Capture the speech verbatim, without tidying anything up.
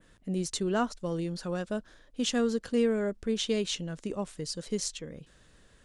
In these two last volumes, however, he shows a clearer appreciation of the office of history.